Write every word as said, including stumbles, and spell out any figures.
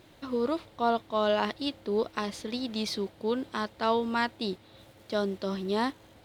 Huruf qalqalah itu asli disukun atau mati. Contohnya